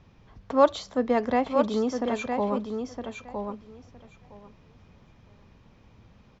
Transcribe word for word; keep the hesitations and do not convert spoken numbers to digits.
творчество биография дениса рожкова